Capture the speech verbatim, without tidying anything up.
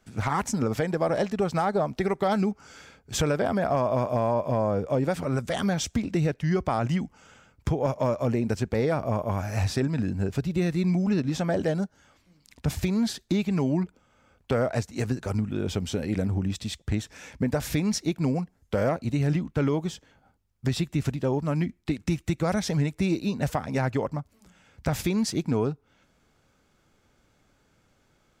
Hartsen, eller hvad fanden det var, alt det, du har snakket om, det kan du gøre nu. Så lad være med at, og, og, og, og i hvert fald lad være med at spilde det her dyrebare liv på at og, og læne dig tilbage og, og have selvmedlidenhed. Fordi det her, det er en mulighed, ligesom alt andet. Der findes ikke nogen døre, altså jeg ved godt, nu lyder jeg som sådan et eller andet holistisk pis, men der findes ikke nogen døre i det her liv, der lukkes, hvis ikke det er, fordi der åbner en ny. Det, det, det gør der simpelthen ikke. Det er en erfaring, jeg har gjort mig. Der findes ikke noget.